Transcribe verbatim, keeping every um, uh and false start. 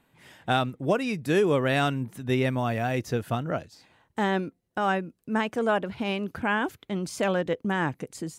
Um, what do you do around the M I A to fundraise? Um, I make a lot of handcraft and sell it at markets.